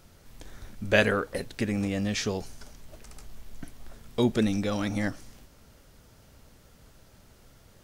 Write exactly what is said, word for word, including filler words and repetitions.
better at getting the initial opening going here.